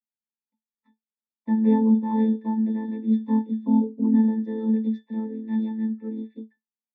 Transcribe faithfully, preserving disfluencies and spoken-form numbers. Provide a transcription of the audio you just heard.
També aborda el camp de la revista i fou un arranjador extraordinàriament prolífic.